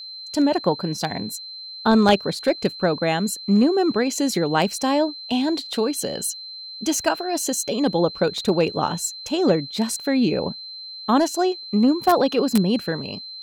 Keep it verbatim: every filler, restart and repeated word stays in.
to medical concerns. Unlike restrictive programs, Noom embraces your lifestyle and choices. Discover a sustainable approach to weight loss, tailored just for you. Honestly, Noom felt like it was made for me.